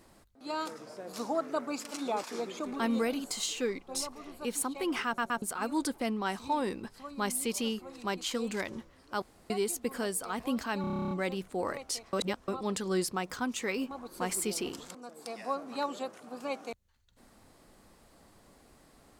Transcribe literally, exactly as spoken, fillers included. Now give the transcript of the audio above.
I'm ready to shoot. If something happens, I will defend my home, my city, my children. I'll do this because I think I'm ready for it. I don't want to lose my country, my city.